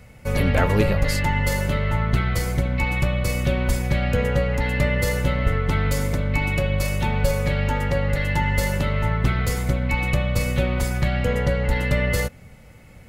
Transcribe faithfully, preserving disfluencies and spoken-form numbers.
in Beverly Hills.